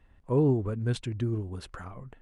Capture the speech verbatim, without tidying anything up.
Oh, but Mister Doodle was proud.